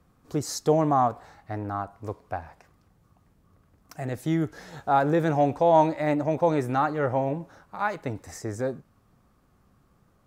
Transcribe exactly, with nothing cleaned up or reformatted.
Please storm out and not look back. And if you uh, live in Hong Kong and Hong Kong is not your home, I think this is a